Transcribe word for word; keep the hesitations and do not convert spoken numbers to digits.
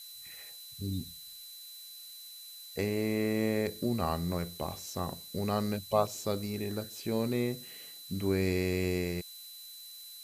Mm. E un anno e passa, un anno e passa di relazione, due